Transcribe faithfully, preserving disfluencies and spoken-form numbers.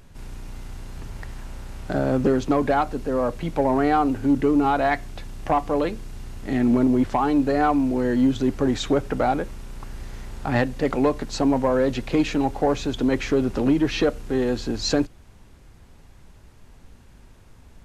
Uh, there's no doubt that there are people around who do not act properly, and when we find them, we're usually pretty swift about it. I had to take a look at some of our educational courses to make sure that the leadership is, is sensitive.